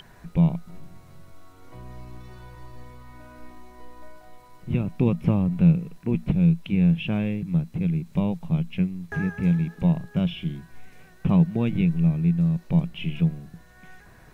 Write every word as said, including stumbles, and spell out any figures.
ต่อ要多造的路球嘅西马铁里包可真铁铁里包，但是头摸赢了哩呢，保持用。